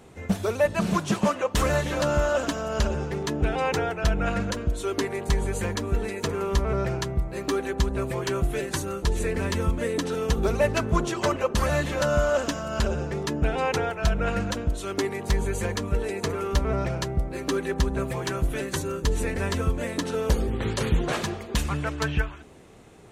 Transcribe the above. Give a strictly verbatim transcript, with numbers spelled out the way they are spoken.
Don't let them put you under pressure. Nah, nah, nah, nah. So many things they circulate. Then go they put them for your face. Uh. Say now you're made. Uh. Don't let them put you under pressure. Nah, nah, nah, nah. So many things they circulate. Uh. Then go they put them for your face. Uh. Say now you're made. Uh. Under pressure.